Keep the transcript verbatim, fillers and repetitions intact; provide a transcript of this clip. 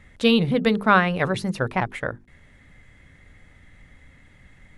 Jane had been crying ever since her capture.